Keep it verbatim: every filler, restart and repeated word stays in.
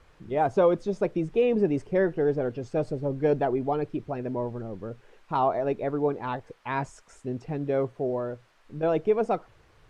Yeah, so it's just like these games and these characters that are just so so so good that we want to keep playing them over and over. How like everyone acts, asks Nintendo for, they're like, give us a